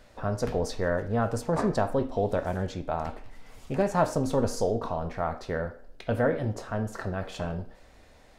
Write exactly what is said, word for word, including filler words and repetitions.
Pentacles here. Yeah, this person definitely pulled their energy back. You guys have some sort of soul contract here, a very intense connection.